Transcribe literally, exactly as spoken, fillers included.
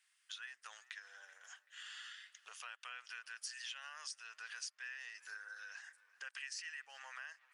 Donc, euh, de faire preuve de, de diligence, de, de respect et de, d'apprécier les bons moments.